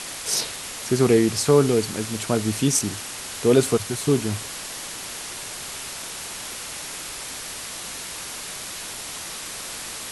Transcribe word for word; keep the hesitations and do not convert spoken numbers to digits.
Es que sobrevivir solo es, es mucho más difícil. Todo el esfuerzo es suyo.